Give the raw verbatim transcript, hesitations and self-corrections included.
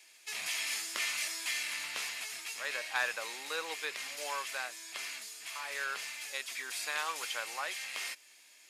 Right, that added a little bit more of that higher, edgier sound, which I like.